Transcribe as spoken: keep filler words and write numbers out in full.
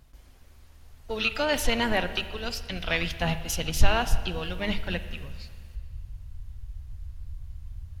Publicó decenas de artículos en revistas especializadas y volúmenes colectivos.